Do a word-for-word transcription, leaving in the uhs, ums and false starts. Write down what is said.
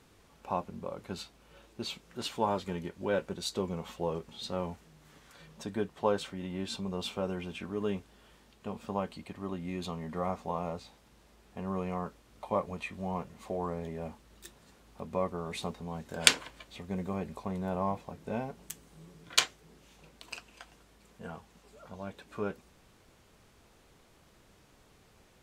popping bug, because this this fly is going to get wet, but it's still going to float. So it's a good place for you to use some of those feathers that you really don't feel like you could really use on your dry flies, and really aren't quite what you want for a uh, a bugger or something like that. So we're going to go ahead and clean that off like that. Now, I like to put